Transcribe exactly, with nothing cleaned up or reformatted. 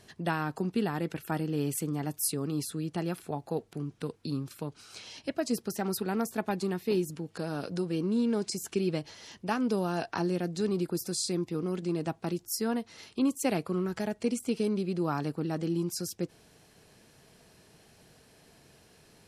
da compilare per fare le segnalazioni su italiafuoco punto info. E poi ci spostiamo sulla nostra pagina Facebook, dove Nino ci scrive: dando a, alle ragioni di questo scempio un ordine d'apparizione, inizierei con una caratteristica individuale, quella dell'insospettato